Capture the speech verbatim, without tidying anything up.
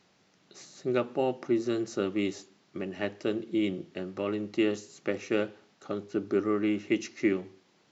Singapore Prison Service Manhattan Inn and Volunteer Special Constabulary H Q